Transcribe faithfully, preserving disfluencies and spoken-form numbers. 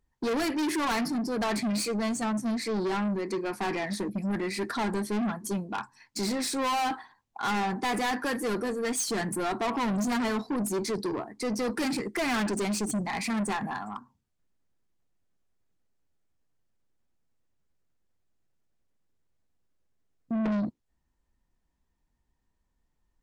也未必说完全做到城市跟乡村是一样的这个发展水平，或者是靠得非常近吧。只是说，呃，大家各自有各自的选择，包括我们现在还有户籍制度，这就更是更让这件事情难上加难了。嗯。